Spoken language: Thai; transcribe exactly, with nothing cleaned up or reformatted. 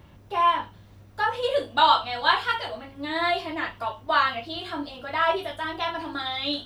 แก้มก็พี่ถึงบอกไงว่าถ้าเกิดว่ามันง่ายถนัดก๊อปวางเนี่ยพี่ทำเองก็ได้พี่จะจ้างแก้มมาทำไม